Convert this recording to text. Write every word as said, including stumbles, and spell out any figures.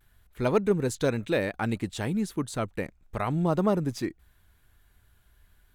Flower drum ரெஸ்டாரன்ட்ல அன்னிக்கு Chinese food சாப்பிட்டேன், பிரம்மாதமா இருந்துச்சு.